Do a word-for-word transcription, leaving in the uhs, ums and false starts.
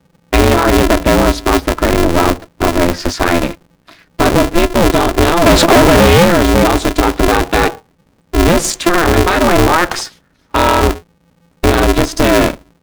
Many argue that they were responsible for creating the wealth of a society. But what people don't know is over the years we also talked about that this term, and by the way, Marx, um, you know, just to